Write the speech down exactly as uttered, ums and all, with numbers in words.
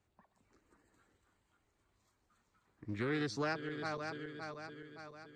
Enjoy this lap.